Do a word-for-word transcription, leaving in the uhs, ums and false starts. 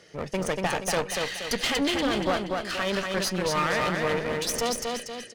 or things like that. So, so depending on what, what kind of person you are and where you're interested,